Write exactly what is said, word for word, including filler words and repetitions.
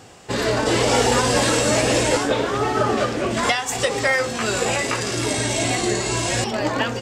That's the curve move.